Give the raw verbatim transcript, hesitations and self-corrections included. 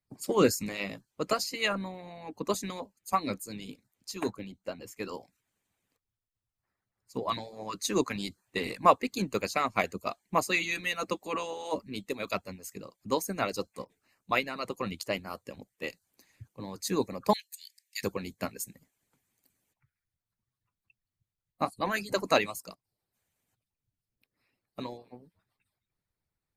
そうですね。私、あの、今年のさんがつに中国に行ったんですけど、そう、あの、中国に行って、まあ、北京とか上海とか、まあ、そういう有名なところに行ってもよかったんですけど、どうせならちょっとマイナーなところに行きたいなって思って、この中国の敦煌っていうところに行ったんですね。あ、名前聞いたことありますか？あの、